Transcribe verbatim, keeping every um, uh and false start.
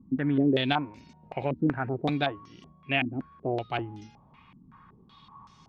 จะมีอย่างใดนั้นขอขอบคุณทางผู้ฟังได้แน่นอนต่อไป